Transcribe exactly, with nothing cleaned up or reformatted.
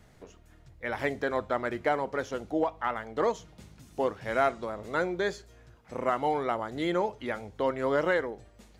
El agente norteamericano preso en Cuba, Alan Gross, por Gerardo Hernández, Ramón Labañino y Antonio Guerrero.